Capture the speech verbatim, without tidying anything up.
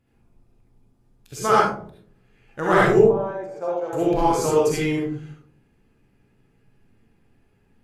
It's not. And right, who am I to tell Joe full pound to sell a team